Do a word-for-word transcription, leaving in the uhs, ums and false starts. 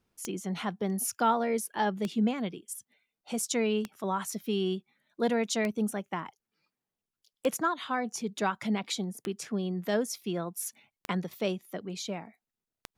season have been scholars of the humanities, history, philosophy, literature, things like that. It's not hard to draw connections between those fields and the faith that we share.